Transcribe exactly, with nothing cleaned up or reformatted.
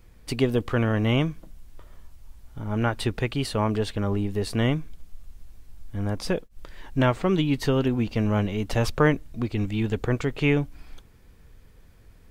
to give the printer a name. I'm not too picky, so I'm just going to leave this name, and that's it. Now from the utility we can run a test print, we can view the printer queue,